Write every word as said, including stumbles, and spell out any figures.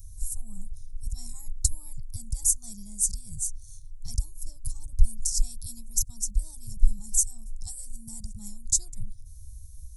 For, with my heart torn and desolated as it is, I don't feel called upon to take any responsibility upon myself other than that of my own children.